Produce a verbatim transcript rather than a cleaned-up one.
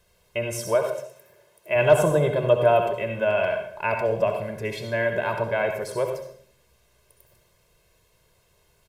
in Swift. And that's something you can look up in the Apple documentation there, the Apple guide for Swift.